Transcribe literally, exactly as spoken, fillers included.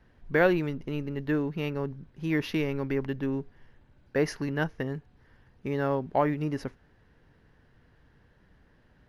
barely even anything to do. He ain't gonna, he or she ain't gonna be able to do basically nothing. You know, all you need is a